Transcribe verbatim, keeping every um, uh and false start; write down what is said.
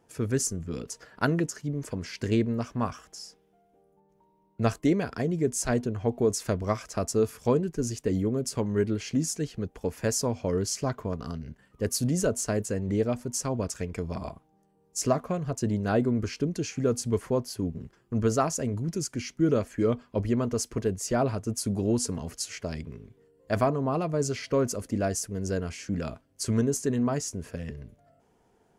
für Wissen wird, angetrieben vom Streben nach Macht. Nachdem er einige Zeit in Hogwarts verbracht hatte, freundete sich der junge Tom Riddle schließlich mit Professor Horace Slughorn an, der zu dieser Zeit sein Lehrer für Zaubertränke war. Slughorn hatte die Neigung, bestimmte Schüler zu bevorzugen und besaß ein gutes Gespür dafür, ob jemand das Potenzial hatte, zu Großem aufzusteigen. Er war normalerweise stolz auf die Leistungen seiner Schüler, zumindest in den meisten Fällen.